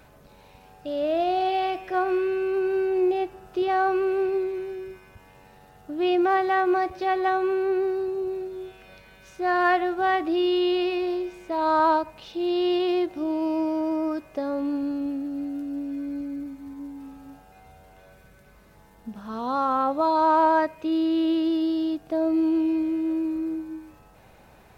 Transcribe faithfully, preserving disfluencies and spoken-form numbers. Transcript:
एकं नित्यं विमलमचलं सर्वधी साक्षीभूतम् भावातीतं